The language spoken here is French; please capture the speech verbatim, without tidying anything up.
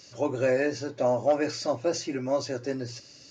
Progresse en renversant facilement certaines